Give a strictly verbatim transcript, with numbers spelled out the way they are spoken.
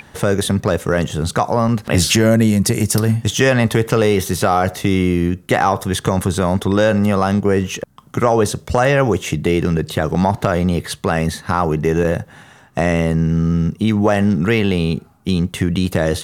Ferguson played for Rangers in Scotland. His journey into Italy. His journey into Italy, his desire to get out of his comfort zone, to learn a new language, grow as a player, which he did under Thiago Motta, and he explains how he did it. And he went really into details